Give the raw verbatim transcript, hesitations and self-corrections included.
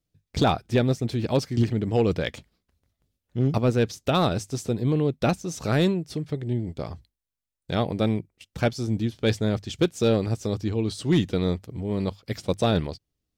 klar, die haben das natürlich ausgeglichen mit dem Holodeck. Mhm. Aber selbst da ist das dann immer nur, das ist rein zum Vergnügen da. Ja, und dann treibst du es in Deep Space Nine auf die Spitze und hast dann noch die Holosuite, wo man noch extra zahlen muss.